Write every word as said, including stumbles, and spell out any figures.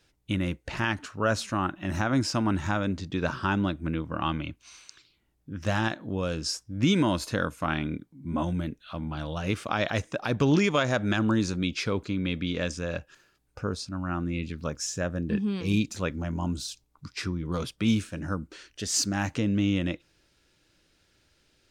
in a packed restaurant and having someone having to do the Heimlich maneuver on me. That was the most terrifying moment of my life. I I, th- I believe I have memories of me choking maybe as a person around the age of like seven to mm-hmm. eight, like my mom's chewy roast beef and her just smacking me. And it,